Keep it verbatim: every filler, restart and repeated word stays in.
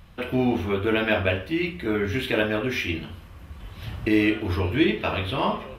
On trouve de la mer Baltique jusqu'à la mer de Chine. Et aujourd'hui, par exemple,